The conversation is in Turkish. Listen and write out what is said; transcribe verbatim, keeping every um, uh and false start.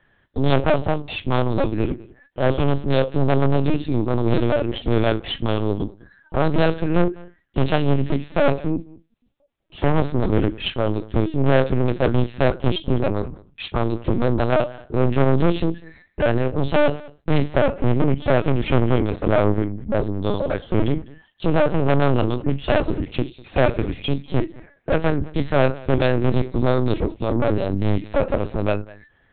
Bunu yaparsam pişman olabilirim. Daha sonrasında yaptığım zaman olduğu için bana böyle vermiştim, öyle pişman oldum. Ama diğer türlü geçen yedi sekiz saatin sonrasında böyle pişmanlık duyuyorsun. Diğer türlü mesela bilgisayar geçtiği zaman pişmanlık duyuyorum. Daha önce olduğu için yani o saat beş saat duyuyorum, üç saate düşebiliyorum mesela o gün bazında olarak söyleyeyim. Ki zaten zaman zaman üç saate düşecek, iki saate düşecek ki zaten bir saatte ben gelecek kullanım da çok normal yani bir iki saat arasında ben